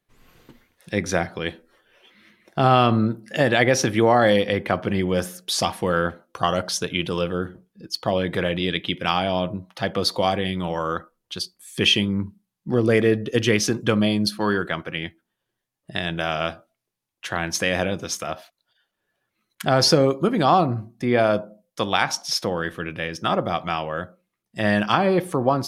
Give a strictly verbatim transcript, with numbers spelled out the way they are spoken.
Exactly. Um, and I guess if you are a, a company with software products that you deliver, it's probably a good idea to keep an eye on typo squatting or just phishing related adjacent domains for your company, and uh, try and stay ahead of this stuff. Uh, so moving on, the uh, the last story for today is not about malware. And I, for one,